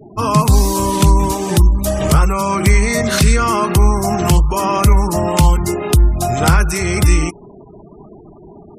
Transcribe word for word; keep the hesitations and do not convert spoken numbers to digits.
آهون منو این خیابون و بارون ندیدی